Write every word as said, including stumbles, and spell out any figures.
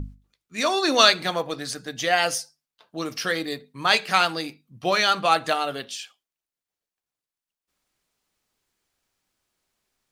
The only one I can come up with is that the Jazz would have traded Mike Conley, Bojan Bogdanovic,